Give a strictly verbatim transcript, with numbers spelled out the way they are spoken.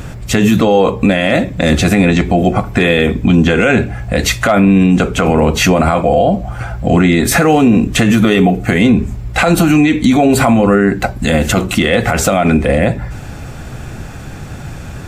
제주도 내 재생에너지 보급 확대 문제를 직간접적으로 지원하고 우리 새로운 제주도의 목표인 탄소 중립 이공삼오를 적기에 달성하는데